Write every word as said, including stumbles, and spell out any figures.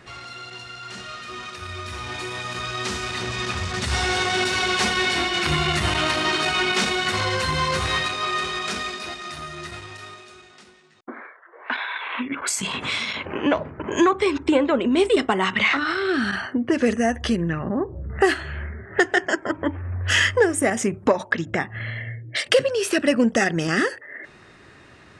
Lucy, no, no te entiendo ni media palabra. Ah, ¿de verdad que no? No seas hipócrita. ¿Qué viniste a preguntarme, ah? ¿eh?